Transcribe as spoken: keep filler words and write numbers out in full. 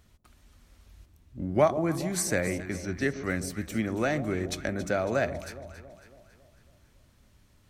What would you say is the difference between a language and a dialect?